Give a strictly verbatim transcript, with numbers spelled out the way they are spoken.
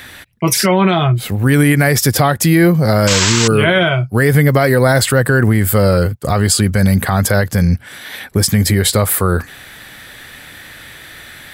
What's going on? It's really nice to talk to you. Uh, we were yeah. raving about your last record. We've uh, obviously been in contact and listening to your stuff for